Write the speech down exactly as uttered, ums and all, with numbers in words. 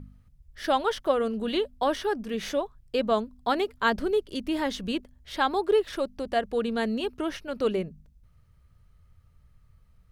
সংস্করণগুলি অসদৃশ এবং অনেক আধুনিক ইতিহাসবিদ সামগ্রিক সত্যতার পরিমাণ নিয়ে প্রশ্ন তোলেন।